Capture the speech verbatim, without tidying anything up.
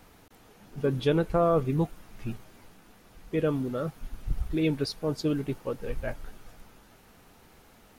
The Janata Vimukthi Peramuna claimed responsibility for the attack.